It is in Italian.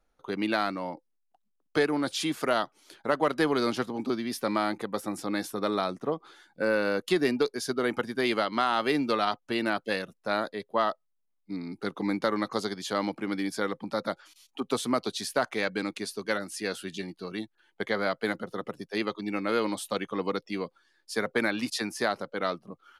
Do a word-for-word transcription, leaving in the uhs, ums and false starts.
qui a Milano per una cifra ragguardevole da un certo punto di vista ma anche abbastanza onesta dall'altro, eh, chiedendo se darà in partita I V A, ma avendola appena aperta, e qua mh, per commentare una cosa che dicevamo prima di iniziare la puntata, tutto sommato ci sta che abbiano chiesto garanzia sui genitori, perché aveva appena aperto la partita I V A, quindi non aveva uno storico lavorativo, si era appena licenziata peraltro,